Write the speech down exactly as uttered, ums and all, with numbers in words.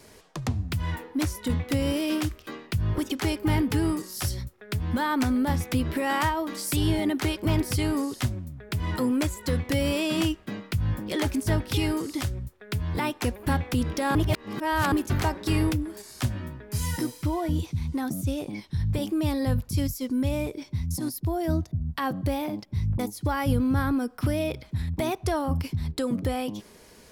Mister Big, with your big man boots, Mama must be proud to see you in a big man suit. Oh, Mister Big, you're looking so cute, like a puppy dog. Proud me to fuck you. Good boy, now sit. Big man love to submit. So spoiled, I bet. That's why your mama quit. Bad dog, don't beg.